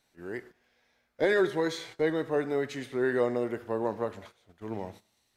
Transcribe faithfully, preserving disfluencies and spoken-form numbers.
Great. Anyways, boys, beg my pardon, the way cheese. There you go, another Dick Pokemon production. Until tomorrow.